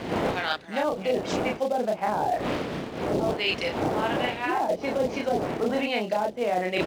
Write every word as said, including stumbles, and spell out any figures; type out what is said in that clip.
Put on her No, they, she, they pulled out of a hat. Oh, they did pull out of a hat? Yeah, she's like, she's like, we're living in Goddamn, and they